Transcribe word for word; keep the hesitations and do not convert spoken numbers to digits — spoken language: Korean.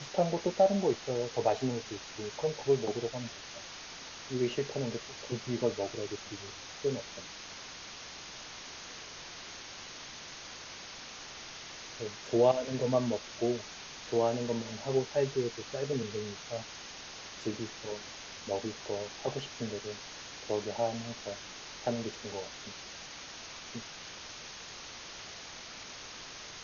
비슷한 것도 다른 거 있어요. 더 맛있는 것도 있고. 그럼 그걸 먹으러 가면 되죠. 이게 싫다는데 꼭 굳이 이걸 먹으라고 드릴 필요는 없잖아요. 좋아하는 것만 먹고, 좋아하는 것만 하고 살기에도 짧은 인생이니까 즐길 거, 먹을 거, 하고 싶은 대로 그러게 하면서 사는 게 좋은 것 같습니다.